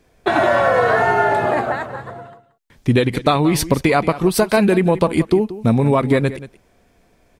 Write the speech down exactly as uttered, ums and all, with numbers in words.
Tidak diketahui seperti apa kerusakan dari motor itu, namun warganet